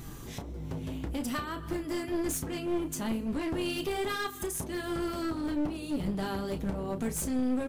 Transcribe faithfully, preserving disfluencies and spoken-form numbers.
It happened in the springtime when we get off the school, and me and Alec Robertson were